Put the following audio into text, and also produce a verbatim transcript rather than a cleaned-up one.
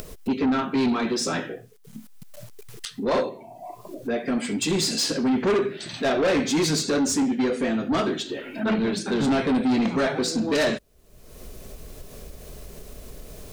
he cannot be my disciple. Whoa, that comes from Jesus. When you put it that way, Jesus doesn't seem to be a fan of Mother's Day. I mean, there's, there's not going to be any breakfast in bed